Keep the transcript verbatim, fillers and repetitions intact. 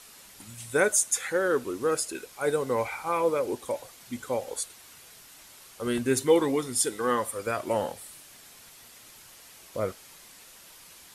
That's terribly rusted. I don't know how that would ca- be caused. I mean, this motor wasn't sitting around for that long. But